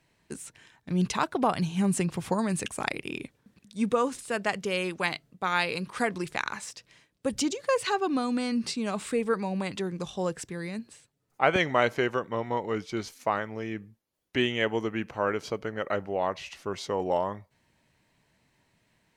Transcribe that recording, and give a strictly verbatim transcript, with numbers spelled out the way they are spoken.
I mean, talk about enhancing performance anxiety. You both said that day went by incredibly fast. But did you guys have a moment, you know, a favorite moment during the whole experience? I think my favorite moment was just finally being able to be part of something that I've watched for so long.